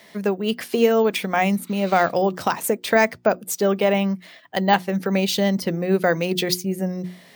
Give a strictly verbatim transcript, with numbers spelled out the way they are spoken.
the week feel, which reminds me of our old classic Trek, but still getting enough information to move our major season